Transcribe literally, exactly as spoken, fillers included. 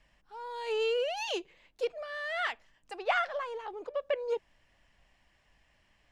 เฮ้ยคิดมากจะไปยากอะไรล่ะมันก็มาเป็นเมีย